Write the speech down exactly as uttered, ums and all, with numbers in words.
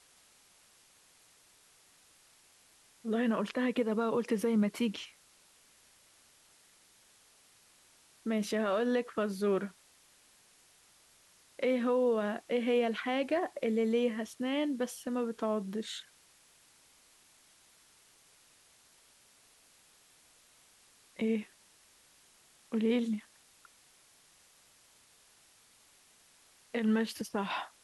والله انا قلتها كده بقى، قلت زي ما تيجي. ماشي، هقولك فزورة. ايه هو ايه هي الحاجة اللي ليها اسنان بس ما بتعضش؟ ايه؟ قوليلي. المشط صح.